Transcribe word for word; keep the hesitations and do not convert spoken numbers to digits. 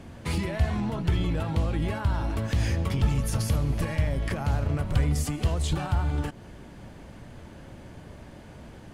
Je modrina morja, klical sem te, kar naprej si odšla.